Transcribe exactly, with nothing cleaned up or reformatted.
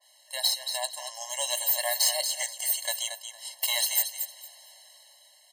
T'he assignat un número de referència identificatiu, que és diferent.